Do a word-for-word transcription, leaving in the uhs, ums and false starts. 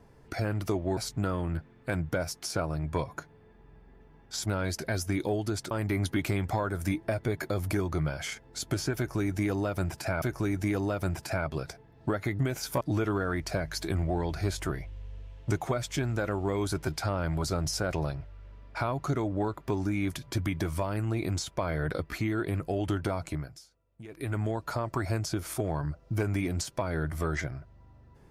penned the worst-known and best-selling book. Sneized as the oldest findings became part of the Epic of Gilgamesh, specifically the eleventh tab the eleventh tablet, recognized literary text in world history. The question that arose at the time was unsettling. How could a work believed to be divinely inspired appear in older documents, yet in a more comprehensive form than the inspired version?